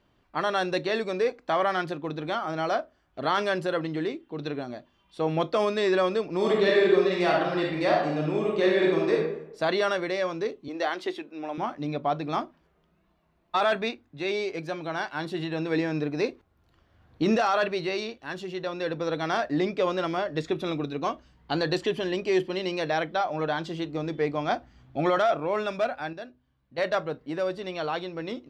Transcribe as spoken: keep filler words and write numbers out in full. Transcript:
ஆனால் நான் இந்த கேள்விக்கு வந்து தவறான ஆன்சர் கொடுத்துருக்கேன், அதனால் ராங் ஆன்சர் அப்படின்னு சொல்லி கொடுத்துருக்காங்க. ஸோ மொத்தம் வந்து இதில் வந்து நூறு கேள்விகளுக்கு வந்து நீங்கள் அட்டன் பண்ணியிருப்பீங்க. இந்த நூறு கேள்விகளுக்கு வந்து சரியான விடையை வந்து இந்த ஆன்சர் ஷீட் மூலமாக நீங்கள் பார்த்துக்கலாம். ஆர்ஆர்பி ஜேஇ எக்ஸாமுக்கான ஆன்சர் ஷீட் வந்து வெளியே வந்திருக்குது. இந்த ஆர்ஆர்பி ஜேஇ ஆன்சர் ஷீட்டை வந்து எடுப்பதற்கான லிங்க்கை வந்து நம்ம டிஸ்கிரிப்ஷனில் கொடுத்துருக்கோம். அந்த டிஸ்கிரிப்ஷன் லிங்க்கை யூஸ் பண்ணி நீங்கள் டேரெக்டாக உங்களோட ஆன்சர் ஷீட்டுக்கு வந்து போய்க்கோங்க. உங்களோட roll number and then date of birth இதை வச்சு நீங்கள் லாகின் பண்ணி